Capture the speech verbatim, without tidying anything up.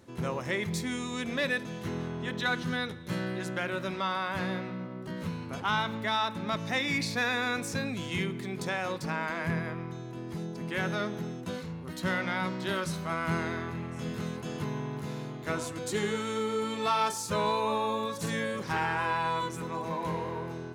Though I hate to admit it, your judgment is better than mine. But I've got my patience and you can tell time. Together we'll turn out just fine. Cause we're two lost souls, two halves of a whole.